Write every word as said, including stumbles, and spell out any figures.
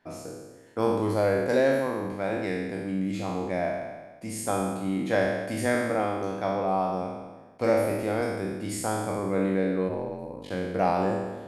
non puoi usare il telefono, non fai niente, quindi diciamo che ti stanchi, cioè ti sembra una cavolata, però effettivamente ti stanca proprio a livello cerebrale